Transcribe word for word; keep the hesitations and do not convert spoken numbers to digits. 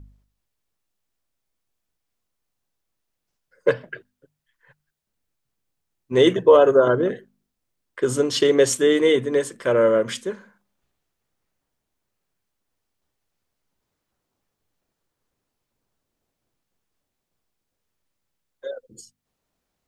Neydi bu arada abi? Kızın şey mesleği neydi? Ne karar vermişti?